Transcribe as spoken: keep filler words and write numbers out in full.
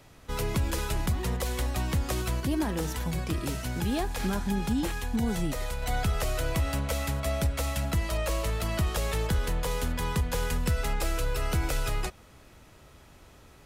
GEMALUS punkt de. Wir machen die Musik.